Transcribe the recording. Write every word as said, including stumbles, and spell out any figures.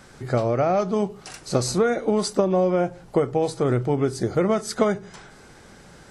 kao radu za sve ustanove koje postoje u Republici Hrvatskoj